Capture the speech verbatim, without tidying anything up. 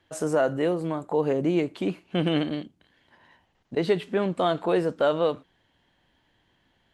Graças a Deus, numa correria aqui. Deixa eu te perguntar uma coisa, eu tava